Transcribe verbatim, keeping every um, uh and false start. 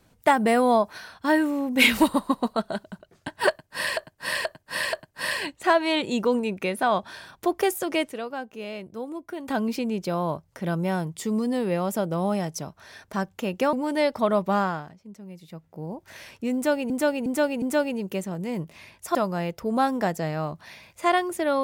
맵다, 매워. 아유, 매워. 삼일이공님께서 포켓 속에 들어가기에 너무 큰 당신이죠. 그러면 주문을 외워서 넣어야죠. 박혜경 주문을 걸어봐 신청해 주셨고, 윤정인, 인정인, 인정인, 인정인님께서는 서정아의 도망가자요. 사랑스러운